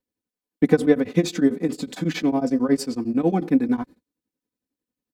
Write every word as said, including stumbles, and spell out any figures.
because we have a history of institutionalizing racism. No one can deny it.